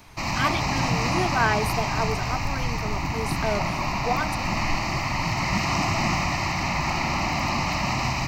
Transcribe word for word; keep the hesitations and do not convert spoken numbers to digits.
I didn't really realize that I was operating from a place of wanting